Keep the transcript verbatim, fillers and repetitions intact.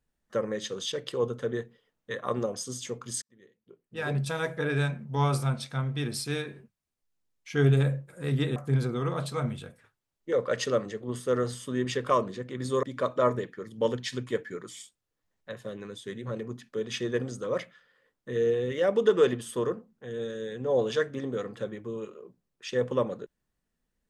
aktarmaya çalışacak ki o da tabii e, anlamsız, çok riskli bir Yani durum. Çanakkale'den, Boğaz'dan çıkan birisi şöyle Ege Akdeniz'e doğru açılamayacak. Yok, açılamayacak. Uluslararası su diye bir şey kalmayacak. E biz orada ikatlar da yapıyoruz. Balıkçılık yapıyoruz. Efendime söyleyeyim. Hani bu tip böyle şeylerimiz de var. E, ya bu da böyle bir sorun. E, ne olacak bilmiyorum tabii. Bu şey yapılamadı.